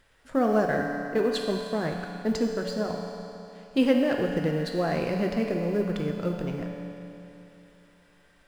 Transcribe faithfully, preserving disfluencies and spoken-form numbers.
For a letter. It was from Frank, and to herself. He had met with it in his way, and had taken the liberty of opening it.